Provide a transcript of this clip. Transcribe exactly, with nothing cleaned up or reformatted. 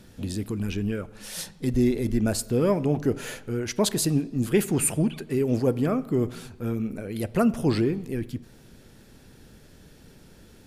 des écoles d'ingénieurs et des, et des masters. Donc euh, je pense que c'est une, une vraie fausse route et on voit bien qu'il euh, y a plein de projets qui